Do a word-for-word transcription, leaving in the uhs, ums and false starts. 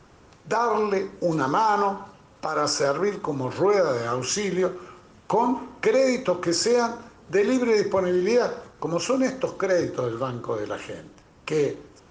darle una mano para servir como rueda de auxilio con créditos que sean de libre disponibilidad, como son estos créditos del Banco de la Gente, que